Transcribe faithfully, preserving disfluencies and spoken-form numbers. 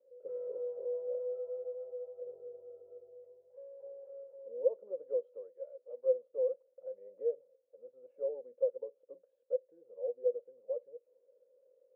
Welcome to the Ghost Story Guys. I'm Brennan Storr. I'm Ian Gibbs, and this is a show where we talk about spooks, specters, and all the other things watching us.